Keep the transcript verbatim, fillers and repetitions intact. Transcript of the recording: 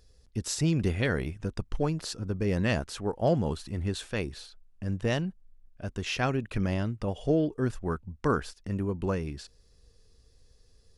It seemed to Harry that the points of the bayonets were almost in his face, and then, at the shouted command, the whole earthwork burst into a blaze.